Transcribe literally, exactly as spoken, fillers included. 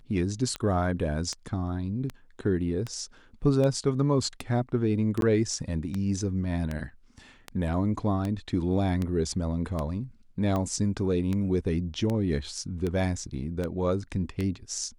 He is described as kind, courteous, possessed of the most captivating grace and ease of manner, now inclined to languorous melancholy, now scintillating with a joyous vivacity that was contagious.